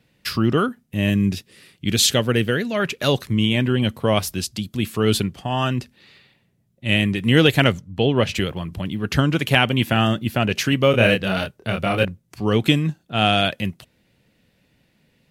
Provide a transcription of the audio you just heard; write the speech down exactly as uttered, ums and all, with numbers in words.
intruder, and you discovered a very large elk meandering across this deeply frozen pond, and it nearly kind of bull rushed you at one point. You returned to the cabin. You found you found a tree bow that had, uh, about had broken uh, and